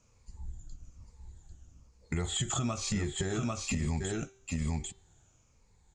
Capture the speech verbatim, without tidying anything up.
Leur suprématie est telle qu'ils ont, qu'ils ont